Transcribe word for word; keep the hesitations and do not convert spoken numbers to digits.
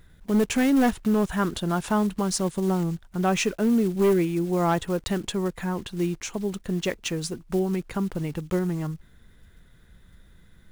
When the train left Northampton, I found myself alone, and I should only weary you were I to attempt to recount the troubled conjectures that bore me company to Birmingham.